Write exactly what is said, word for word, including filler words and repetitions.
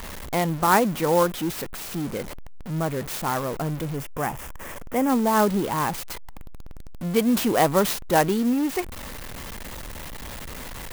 "And by George, you succeeded," muttered Cyril under his breath. Then aloud he asked, "Didn't you ever study music?"